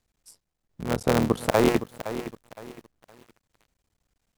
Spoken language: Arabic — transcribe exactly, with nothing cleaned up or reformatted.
مثلا بورسعيد.